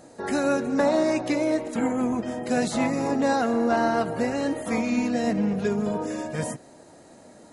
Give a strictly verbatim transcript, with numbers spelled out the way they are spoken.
Could make it through, cause you know I've been feeling blue. There's